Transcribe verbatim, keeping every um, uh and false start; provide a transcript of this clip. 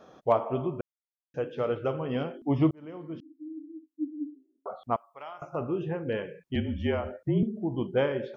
quatro do dez, sete horas da manhã, o Jubileu dos na Praça dos Remédios. E no dia cinco do dez,